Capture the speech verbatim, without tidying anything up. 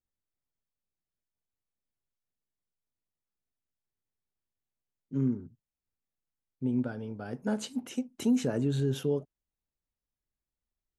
嗯，明白明白。那听听听起来就是说，